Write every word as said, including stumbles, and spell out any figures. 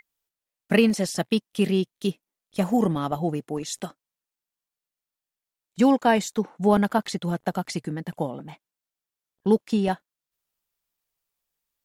Prinsessa Pikkiriikki ja hurmaava huvipuisto. Julkaistu vuonna kaksituhattakaksikymmentäkolme. Lukija